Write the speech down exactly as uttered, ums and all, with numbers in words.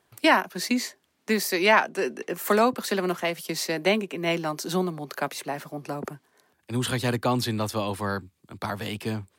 Ja, precies. Dus uh, ja, de, de, voorlopig zullen we nog eventjes, uh, denk ik, in Nederland zonder mondkapjes blijven rondlopen. En hoe schat jij de kans in dat we over een paar weken